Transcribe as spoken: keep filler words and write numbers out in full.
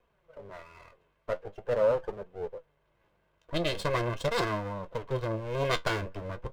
insomma, parteciperò come burro. Quindi insomma non sarà qualcosa non a tanti, ma